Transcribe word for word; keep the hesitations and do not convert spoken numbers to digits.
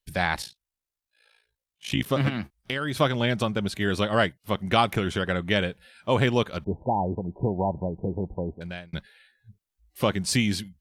that. She fucking mm-hmm. Ares fucking lands on Themyscira. Is like, all right, fucking God Killer's here. I gotta get it. Oh, hey, look, a disguise. Let me kill Roderick, take her place, and then fucking sees